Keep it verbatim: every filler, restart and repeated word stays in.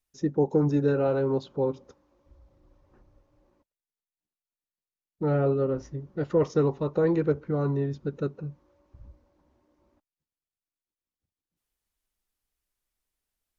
si può considerare uno sport. Eh, allora sì, e forse l'ho fatto anche per più anni rispetto a te.